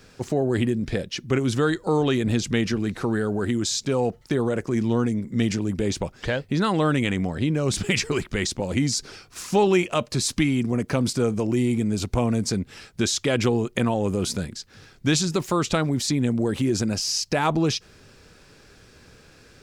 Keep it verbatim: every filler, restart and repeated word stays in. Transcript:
before where he didn't pitch, but it was very early in his major league career where he was still theoretically learning Major League Baseball. Okay. He's not learning anymore. He knows Major League Baseball. He's fully up to speed when it comes to the league and his opponents and the schedule and all of those things. This is the first time we've seen him where he is an established